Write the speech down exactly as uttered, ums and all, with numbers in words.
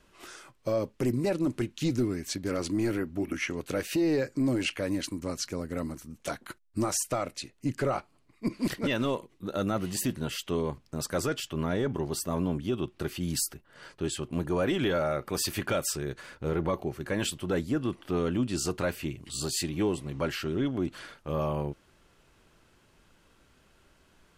примерно прикидывает себе размеры будущего трофея. Ну и же, конечно, двадцать килограмм это так, на старте, икра. Не, ну, надо действительно что сказать, что на Эбру в основном едут трофеисты. То есть, вот мы говорили о классификации рыбаков, и, конечно, туда едут люди за трофеем, за серьезной большой рыбой.